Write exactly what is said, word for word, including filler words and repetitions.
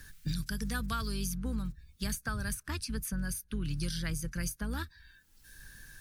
Но когда, балуясь бумом, я стал раскачиваться на стуле, держась за край стола,